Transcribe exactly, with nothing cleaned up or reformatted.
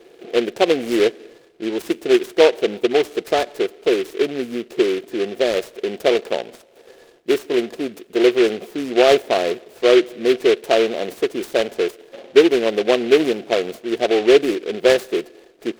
In the coming year, we will seek to make Scotland the most attractive place in the U K to invest in telecoms. This will include delivering free Wi-Fi throughout major town and city centres, building on the one million pounds we have already invested to